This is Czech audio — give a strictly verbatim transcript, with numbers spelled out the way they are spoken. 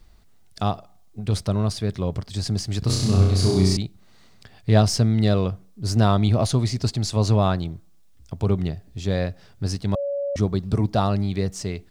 a dostanu na světlo, protože si myslím, že to hodně souvisí. Já jsem měl známýho a souvisí to s tím svazováním a podobně, že mezi těma můžou být brutální věci,